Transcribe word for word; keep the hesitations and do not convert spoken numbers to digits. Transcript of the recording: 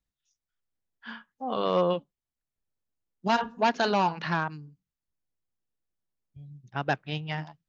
เออว่าว่าจะลองทำอืมเอาแบบง่าย